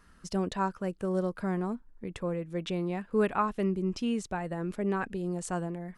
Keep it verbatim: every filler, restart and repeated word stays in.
"Don't talk like the Little Colonel," retorted Virginia, who had often been teased by them for not being a Southerner.